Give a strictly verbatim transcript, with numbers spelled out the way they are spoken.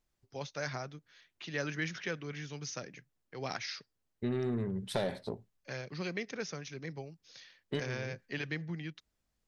posso estar errado, que ele é dos mesmos criadores de Zombicide, eu acho. Hum, certo. É, o jogo é bem interessante, ele é bem bom. É, Uhum. ele é bem bonito.